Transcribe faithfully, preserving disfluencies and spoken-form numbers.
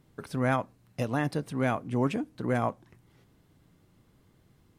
throughout Atlanta, throughout Georgia, throughout